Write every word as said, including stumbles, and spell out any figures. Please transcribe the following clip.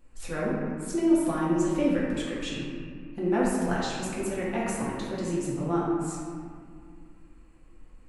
Throat, snail slime was a favorite prescription, and mouse flesh was considered excellent for disease of the lungs.